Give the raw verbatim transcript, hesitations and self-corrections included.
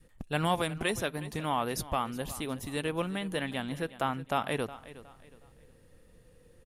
La nuova impresa continuò ad espandersi considerevolmente negli anni settanta ed ottanta.